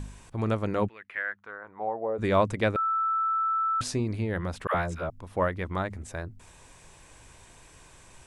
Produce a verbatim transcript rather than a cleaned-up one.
Someone of a nobler character and more worthy altogether. The scene here must rise up before I give my consent.